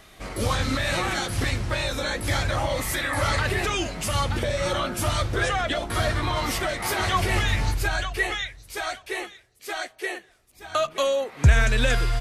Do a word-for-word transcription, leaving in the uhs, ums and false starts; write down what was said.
One man, I got big bands and I got the whole city rockin'. I do. Drop it on drop it. Drop. Yo, baby mama straight talkin', talkin', talkin', talkin'. Uh oh, nine eleven.